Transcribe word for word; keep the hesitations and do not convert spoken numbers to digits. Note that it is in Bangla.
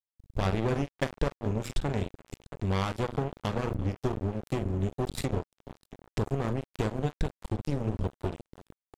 পারিবারিক একটা অনুষ্ঠানে মা যখন আমার মৃত বোনকে মনে করছিল, তখন আমি কেমন একটা ক্ষতি অনুভব করি।